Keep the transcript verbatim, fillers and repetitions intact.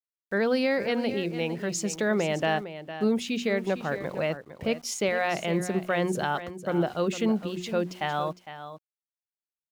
Earlier in the evening, her sister Amanda, whom she shared an apartment with, picked Sarah and some friends up from the Ocean Beach Hotel